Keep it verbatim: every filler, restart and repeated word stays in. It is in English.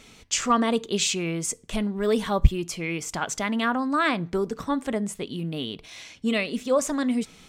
traumatic issues can really help you to start standing out online, build the confidence that you need. You know, if you're someone who's